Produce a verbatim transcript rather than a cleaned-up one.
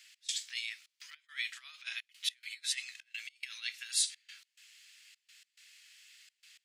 The primary drawback to using an Amiga like this